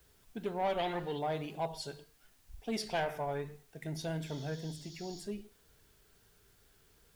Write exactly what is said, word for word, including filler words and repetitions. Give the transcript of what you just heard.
Would the Right Honourable Lady opposite please clarify the concerns from her constituency?